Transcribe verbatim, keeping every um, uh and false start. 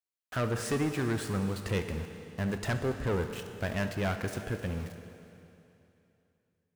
How the city Jerusalem was taken, and the temple pillaged by Antiochus Epiphanes.